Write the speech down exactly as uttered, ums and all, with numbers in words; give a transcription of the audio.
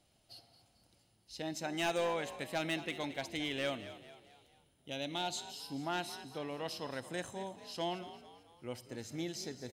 Se ha ensañado especialmente con Castilla y León, y además su más doloroso reflejo son los tres mil setecientos